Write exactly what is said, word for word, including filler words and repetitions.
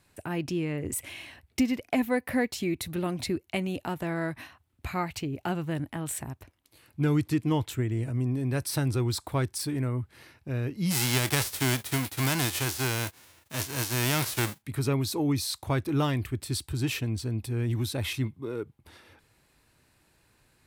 ideas. Did it ever occur to you to belong to any other party other than L S A P? No, it did not really. I mean, in that sense, I was quite, you know, uh, easy, I guess, to, to, to manage as a as as a youngster, because I was always quite aligned with his positions, and uh, he was actually. Uh,